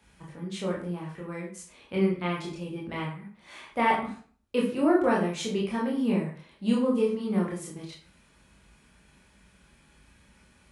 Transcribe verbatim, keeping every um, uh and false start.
Catherine shortly afterwards, in an agitated manner, that if your brother should be coming here, you will give me notice of it.